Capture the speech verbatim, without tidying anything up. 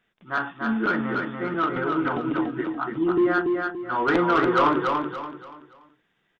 nacido en el seno de una humilde familia, noveno de once,